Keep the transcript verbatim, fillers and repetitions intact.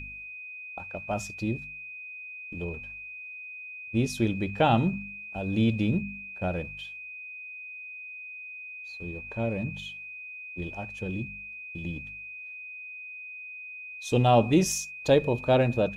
a capacitive load. This will become a leading current. So your current will actually lead. So now this type of current that